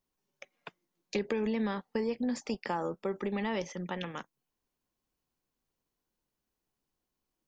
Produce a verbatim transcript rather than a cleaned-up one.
El problema fue diagnosticado por primera vez en Panamá.